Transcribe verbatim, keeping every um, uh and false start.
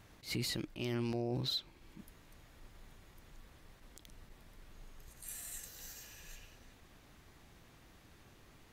See some animals.